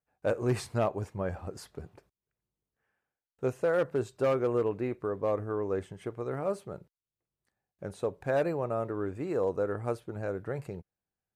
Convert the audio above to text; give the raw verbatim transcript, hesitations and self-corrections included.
At least not with my husband. The therapist dug a little deeper about her relationship with her husband. And so Patty went on to reveal that her husband had a drinking